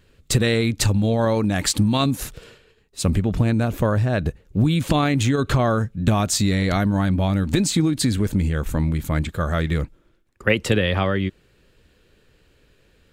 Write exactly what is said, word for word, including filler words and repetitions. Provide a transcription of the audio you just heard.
today, tomorrow, next month. Some people plan that far ahead. we find your car dot c a. I'm Ryan Bonner. Vince Uluzzi is with me here from We Find Your Car. How are you doing? Great today. How are you?